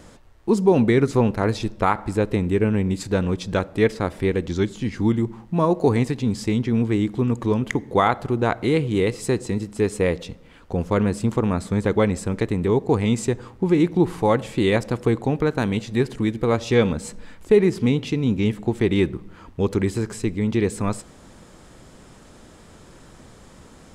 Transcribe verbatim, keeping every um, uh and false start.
Os bombeiros voluntários de Tapes atenderam no início da noite da terça-feira, dezoito de julho, uma ocorrência de incêndio em um veículo no quilômetro quatro da E R S setecentos e dezessete. Conforme as informações da guarnição que atendeu a ocorrência, o veículo Ford Fiesta foi completamente destruído pelas chamas. Felizmente, ninguém ficou ferido. Motoristas que seguiam em direção às